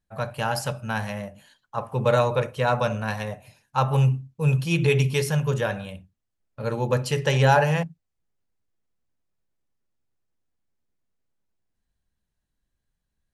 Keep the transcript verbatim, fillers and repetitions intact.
आपका क्या सपना है, आपको बड़ा होकर क्या बनना है। आप उन उनकी डेडिकेशन को जानिए। अगर वो बच्चे तैयार हैं।